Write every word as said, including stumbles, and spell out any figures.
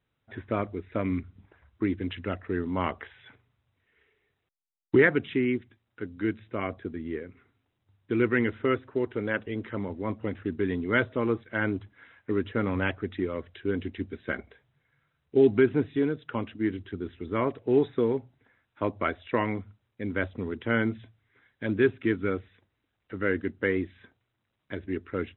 to start with some brief introductory remarks. We have achieved a good start to the year, delivering a first quarter net income of one point three billion U S dollars and a return on equity of twenty-two percent. All business units contributed to this result, also helped by strong investment returns, and this gives us a very good base as we approach